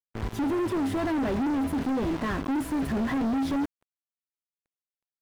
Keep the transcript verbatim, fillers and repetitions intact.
其中就说到了，因为自己脸大，公司曾派医生